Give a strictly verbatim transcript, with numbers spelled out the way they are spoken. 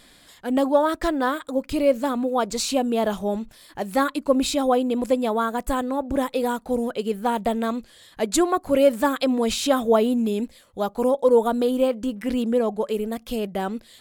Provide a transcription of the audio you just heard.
Naguo wa kana gukire thaa mugwanja cia miaraho thaa ikumi cia hwaini muthenya wa gatano mbura igakorwo igithandana juma kuri thaa imwe cia hwaini ugakorwo urugameire degree mirongo iri na kenda